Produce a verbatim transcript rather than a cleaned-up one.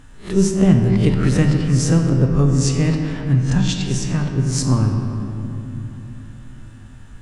It was then that he had presented himself at the poet's head and touched his hat with a smile.